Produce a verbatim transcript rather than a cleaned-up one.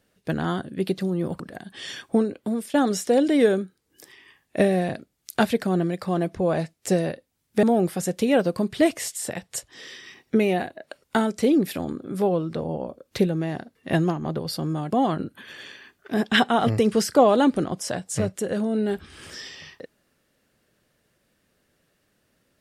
vilket hon ju gjorde. Hon, hon framställde ju eh, afrikanamerikaner på ett eh, mångfacetterat och komplext sätt med allting från våld och till och med en mamma då som mördar barn. Allting mm. på skalan på något sätt. Så mm. att hon...